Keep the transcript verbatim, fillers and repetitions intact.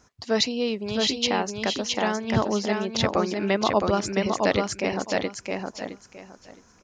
Tvoří její vnější část katastrálního území Třeboň mimo oblast historického centra.